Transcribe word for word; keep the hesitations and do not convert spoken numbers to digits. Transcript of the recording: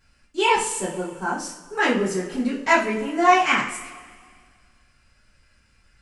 Yes, said Little Klaus. My wizard can do everything that I ask.